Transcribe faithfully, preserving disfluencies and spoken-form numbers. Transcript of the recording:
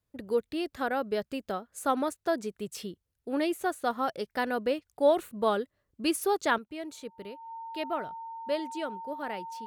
ଗୋଟିଏ ଥର ବ୍ୟତୀତ ସମସ୍ତ ଜିତିଛି, ଉଣେଇଶଶହ ଏକାନବେ କୋର୍ଫବଲ୍ ବିଶ୍ୱ ଚାମ୍ପିଅନଶିପ୍‌ରେ କେବଳ ବେଲ୍‌ଜିୟମକୁ ହରାଇଛି ।